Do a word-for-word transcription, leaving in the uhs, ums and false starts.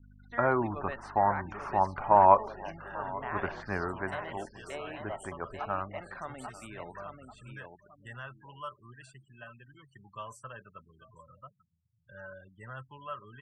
Oh, the fond, fond heart, with a sneer of insult, lifting up his hands. Coming field. Genel kurullar öyle şekillendiriliyor ki bu Galatasaray'da da böyle bu arada. Ee, genel kurullar öyle